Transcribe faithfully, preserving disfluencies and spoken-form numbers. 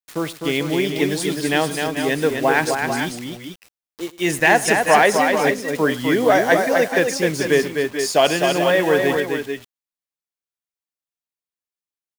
first game week, and this was announced at the end of last week. Is that surprising like, for you? I, I feel like that seems a bit sudden in a way where they